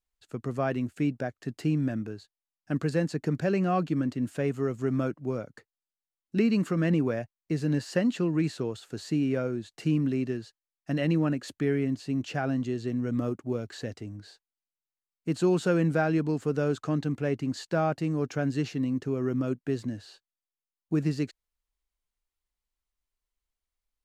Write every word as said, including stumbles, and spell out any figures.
for providing feedback to team members and presents a compelling argument in favor of remote work. Leading from Anywhere is an essential resource for C E Os, team leaders, and anyone experiencing challenges in remote work settings. It's also invaluable for those contemplating starting or transitioning to a remote business. With his